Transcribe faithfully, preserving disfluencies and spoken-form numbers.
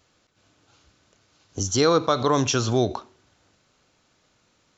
сделай погромче звук